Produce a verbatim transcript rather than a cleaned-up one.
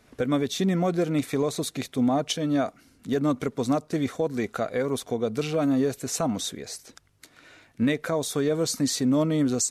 Prema većini modernih filosofskih tumačenja, jedna od prepoznatljivih odlika europskog držanja jeste samosvijest. Ne kao svojevrsni sinonim za